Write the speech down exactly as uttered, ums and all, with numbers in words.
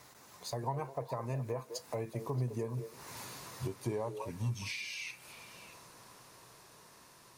Sa grand-mère paternelle, Berthe, a été comédienne de théâtre yiddish.